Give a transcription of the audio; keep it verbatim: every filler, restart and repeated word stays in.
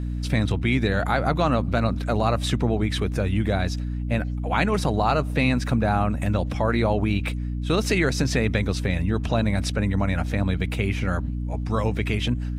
fans will be there. I, I've gone to, been on a lot of Super Bowl weeks with uh, you guys, and I notice a lot of fans come down and they'll party all week. So let's say you're a Cincinnati Bengals fan and you're planning on spending your money on a family vacation or a bro vacation.